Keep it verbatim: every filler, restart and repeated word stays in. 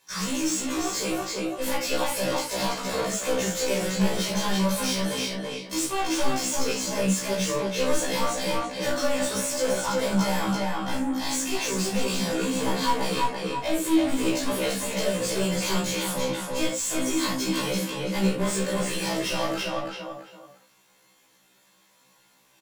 These naughty effective offers to help the schedule together to manage your time more efficiently. Despite trying to stick to their schedule, it wasn't helping. The grades were still up and down, and schedules making her really unhappy. Every minute of every day was being accounted for, yet something had to give, and it wasn't going to be her job.